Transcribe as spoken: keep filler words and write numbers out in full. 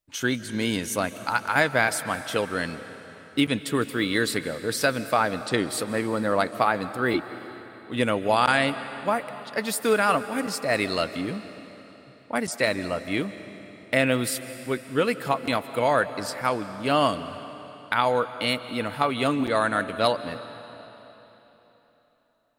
intrigues me is like, I, I've asked my children, even two or three years ago, they're seven, five, and two, so maybe when they were like five and three, you know, why, why, I just threw it out, why does Daddy love you? Why does Daddy love you? And it was, what really caught me off guard is how young our, you know, how young we are in our development.